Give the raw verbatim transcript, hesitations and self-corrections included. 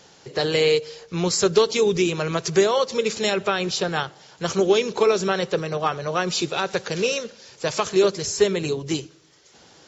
על מוסדות יהודיים, על מטבעות מלפני אלפיים שנה. אנחנו רואים כל הזמן את המנורה, מנורה עם שבעת הקנים, זה הפך להיות לסמל יהודי.